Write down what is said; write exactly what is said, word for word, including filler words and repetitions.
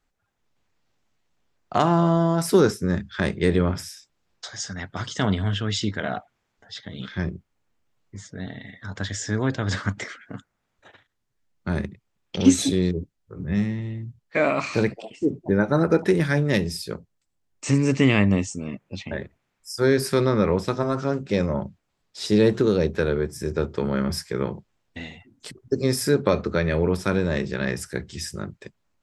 ああ、そうですね。はい、やります。そうですよね。やっぱ秋田も日本酒美味しいから、確かに。はい、ですね。あ、確かにすごい食べたくなってくるな。はい。美味しいですよね。か。ただ、キスってなかなか手に入んないですよ。全然手に入らないですね。確かに。はい。そういう、そうなんだろう、お魚関係の知り合いとかがいたら別だと思いますけど、ええ、基本的にスーパーとかには卸されないじゃないですか、キスなんて。